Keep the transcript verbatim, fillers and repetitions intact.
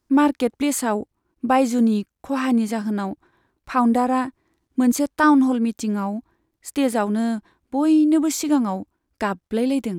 मार्केटप्लेसआव बायजुनि खहानि जाहोनाव फाउन्डारआ मोनसे टाउनहल मिटिंआव स्टेजआवनो बयनिबो सिगाङाव गाबलायलायदों।